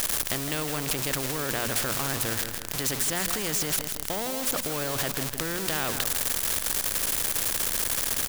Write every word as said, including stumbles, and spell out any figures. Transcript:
and no one can get a word out of her either. It is exactly as if all the oil had been burned out.